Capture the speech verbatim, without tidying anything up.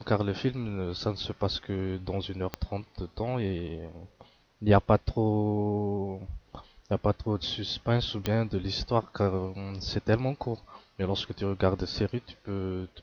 car le film, ça ne se passe que dans une heure trente de temps et il n'y a pas trop, il n'y a pas trop de suspense ou bien de l'histoire car c'est tellement court. Mais lorsque tu regardes des séries, tu peux, tu